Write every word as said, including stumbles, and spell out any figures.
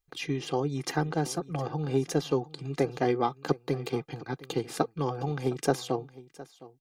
處所已參加室內空氣質素檢定計劃及定期評核其室內空氣質素。